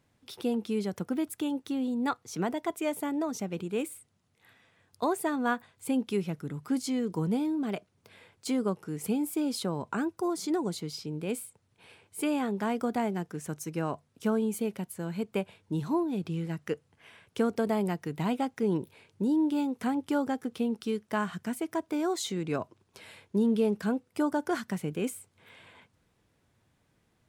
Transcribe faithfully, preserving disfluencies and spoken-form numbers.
木研究所特別研究員の島田克也さんのおしゃべりです。王さんはせんきゅうひゃくろくじゅうごねん生まれ、中国陝西省安徽市のご出身です。西安外語大学卒業、教員生活を経て日本へ留学、京都大学大学院人間環境学研究科博士課程を修了、人間環境学博士です。